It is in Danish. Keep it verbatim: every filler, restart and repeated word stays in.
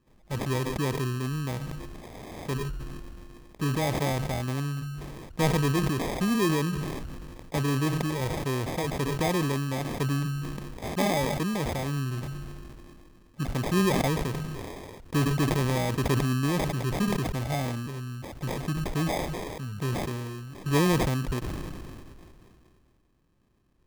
at de altid er det lignende. Så det, det er derfor, at der er nogen... Derfor er det vigtigt at sige det igen, og det er vigtigt, at øh, folk kan gøre det længe nok, fordi Sverige ændrer sig egentlig i princippet aldrig. Det, det, kan være, det kan blive mere specifikt, hvis man har en, en specifik pris, et øh, jævnekontekst.